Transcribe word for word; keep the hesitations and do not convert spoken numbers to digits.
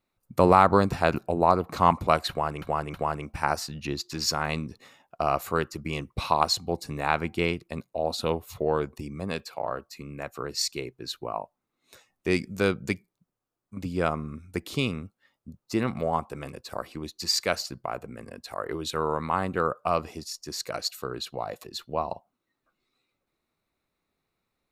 The labyrinth had a lot of complex winding, winding, winding passages designed uh, for it to be impossible to navigate, and also for the Minotaur to never escape as well. The the the the um the king didn't want the Minotaur. He was disgusted by the Minotaur. It was a reminder of his disgust for his wife as well.